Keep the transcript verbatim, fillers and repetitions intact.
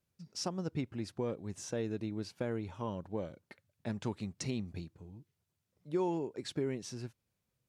Some of the people he's worked with say that he was very hard work. I'm talking team people. Your experiences of